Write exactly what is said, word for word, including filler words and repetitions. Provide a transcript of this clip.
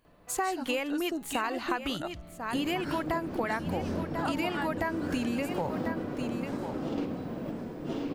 ᱥᱟᱭ ᱜᱮᱞ ᱢᱤᱫ ᱥᱟᱞ ᱦᱟᱹᱵᱤᱡ ᱤᱨᱟᱹᱞ ᱜᱚᱴᱟᱝ ᱠᱚᱲᱟ ᱠᱚ, ᱤᱨᱟᱹᱞ ᱜᱚᱴᱟᱝ ᱛᱤᱨᱞᱟᱹ ᱠᱚ